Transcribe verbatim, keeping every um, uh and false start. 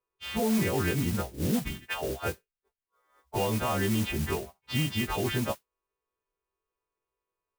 光辽人民的无比仇恨。广大人民群众积极投身到